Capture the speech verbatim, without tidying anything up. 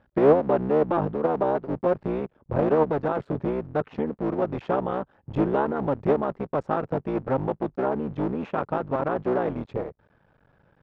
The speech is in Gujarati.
તેઓ બંને બહાદુરાબાદ ઉપરથી ભૈરવ બજાર સુધી દક્ષિણ પૂર્વ દિશામાં જિલ્લાના મધ્યમાંથી પસાર થતી બ્રહ્મપુત્રાની જૂની શાખા દ્વારા જોડાયેલી છે.